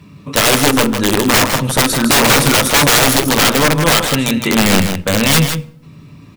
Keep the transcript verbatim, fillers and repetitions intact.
انت عايز يقبض يقبض على مسلسل زي مسلسل الاطفال، عايز يقبض عليه برضه عشان ينتقم منه، فاهمني؟